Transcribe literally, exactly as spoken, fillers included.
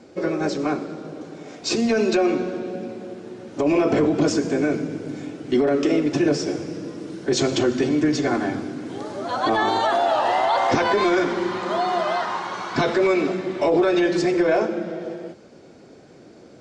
하지만 십 년 전 너무나 배고팠을 때는 이거랑 게임이 틀렸어요. 그래서 전 절대 힘들지가 않아요. 어, 가끔은 가끔은 억울한 일도 생겨야